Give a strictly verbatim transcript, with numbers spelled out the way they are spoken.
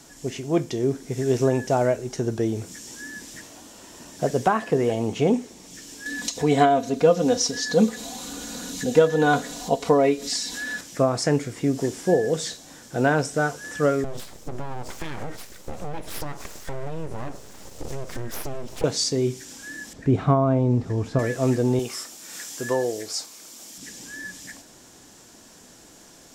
which it would do if it was linked directly to the beam. At the back of the engine we have the governor system. The governor operates via centrifugal force, and as that throws the bars out, it lifts up a lever that you can see, just see behind, or sorry, underneath the balls.